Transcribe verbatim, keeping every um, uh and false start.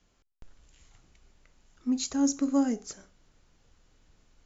мечта сбывается